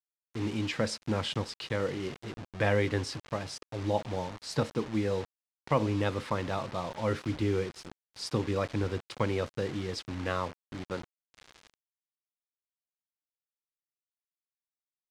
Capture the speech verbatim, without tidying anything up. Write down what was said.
in the interest of national security, it buried and suppressed a lot more stuff that we'll probably never find out about, or if we do, it's still be like another twenty or thirty years from now even.